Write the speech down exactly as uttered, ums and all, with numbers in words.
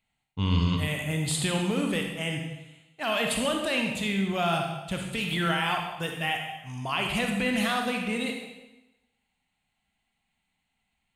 mm-hmm. and, and still move it. And, you know, it's one thing to uh, to figure out that that might have been how they did it.